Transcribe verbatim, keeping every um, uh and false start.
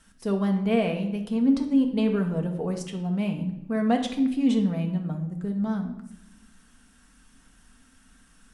So one day they came into the neighborhood of Oyster-le-Main, where much confusion reigned among the good monks.